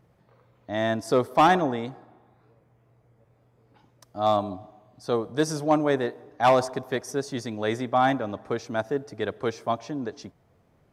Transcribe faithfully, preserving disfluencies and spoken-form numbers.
And so finally, um, so this is one way that Alice could fix this, using lazy bind on the push method to get a push function that she